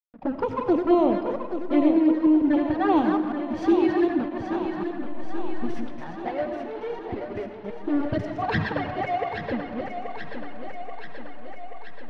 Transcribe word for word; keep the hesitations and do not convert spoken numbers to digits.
コスコスとやれるんだったら親友なんだってさ、好きなんだよって私も